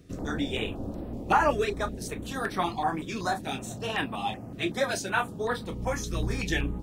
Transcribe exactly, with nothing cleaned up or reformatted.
thirty-eight. That'll wake up the Securitron army you left on standby and give us enough force to push the Legion